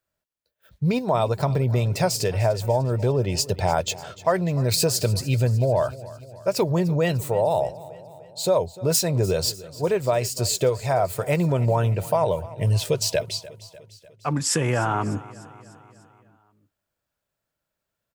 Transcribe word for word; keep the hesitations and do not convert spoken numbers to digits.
Meanwhile, the company being tested has vulnerabilities to patch, hardening their systems even more. That's a win-win for all. So, listening to this, what advice does Stoke have for anyone wanting to follow in his footsteps? I would say, um,